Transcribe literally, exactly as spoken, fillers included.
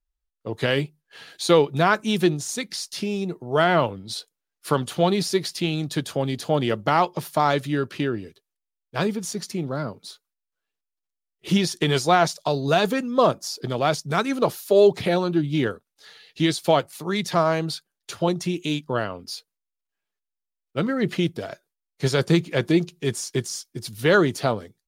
Okay. So not even sixteen rounds from twenty sixteen to twenty twenty, about a five-year period. Not even sixteen rounds. He's in his last eleven months, in the last, not even a full calendar year, he has fought three times, twenty-eight rounds. Let me repeat that, because I think I think it's it's it's very telling.